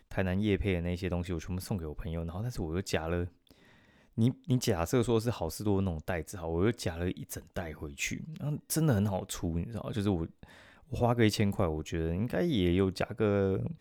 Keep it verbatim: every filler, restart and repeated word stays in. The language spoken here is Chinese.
台南业配的那些东西，我全部送给我朋友，然后但是我又夹了，你你假设说是好事多那种袋子好，我又夹了一整袋回去，然后真的很好出，你知道，就是我我花个一千块，我觉得应该也有夹个